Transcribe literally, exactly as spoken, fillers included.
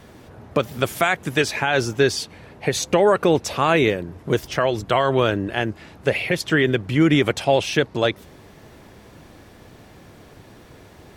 But the fact that this has this historical tie-in with Charles Darwin and the history and the beauty of a tall ship like